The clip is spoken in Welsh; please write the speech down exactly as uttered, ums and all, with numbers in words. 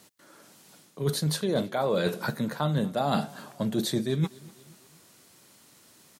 Wyt ti'n trio'n galed ac yn canu'n dda, ond dwyt ti ddim yn gwybod pwy ydych chi.